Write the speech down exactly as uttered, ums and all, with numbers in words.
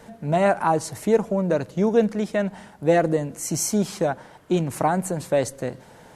Mehr als vierhundert Jugendlichen werden sie sich in Franzensfeste